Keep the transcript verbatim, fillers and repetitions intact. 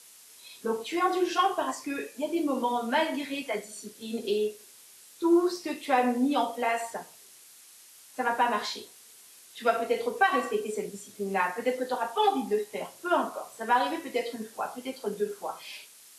Donc tu es indulgente parce qu'il y a des moments, malgré ta discipline et tout ce que tu as mis en place, ça ne va pas marcher. Tu ne vas peut-être pas respecter cette discipline-là, peut-être que tu n'auras pas envie de le faire, peu importe. Ça va arriver peut-être une fois, peut-être deux fois.